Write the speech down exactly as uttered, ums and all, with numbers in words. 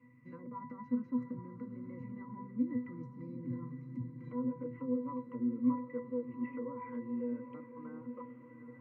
الأربعة عشر شخصا من ضمن الذين هم من التونسيين. على أساس نغطي المركب في شواحن